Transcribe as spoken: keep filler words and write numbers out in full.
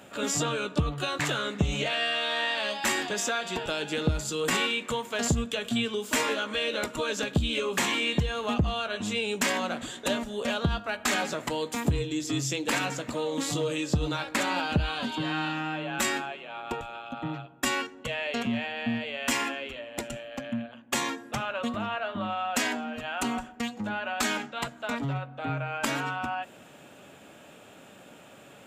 Canção eu tô cantando e yeah. Nessa de tarde ela sorri. Confesso que aquilo foi a melhor coisa que eu vi. Deu a hora de ir embora, levo ela pra casa. Volto feliz e sem graça, com um sorriso na cara. Yeah, yeah, yeah. Yeah, yeah, yeah, yeah. Lara, lara, lara, yeah. Tarara, ta, ta, ta, tarara.